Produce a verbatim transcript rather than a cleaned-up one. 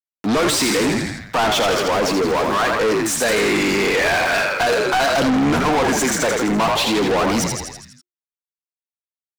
low ceiling, franchise-wise, year one, right? It's a, uh, a, a, a no one is expecting much year one. He's